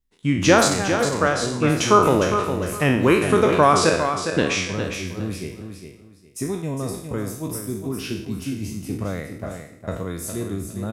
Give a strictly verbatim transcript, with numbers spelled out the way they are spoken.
You just, yeah, just press interpolate and wait for the process to finish. Сегодня у нас в производстве больше пятидесяти проектов, которые следуют на